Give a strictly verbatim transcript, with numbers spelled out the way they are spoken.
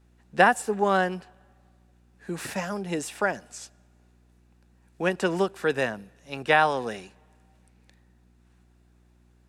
That's the one who found his friends, went to look for them in Galilee.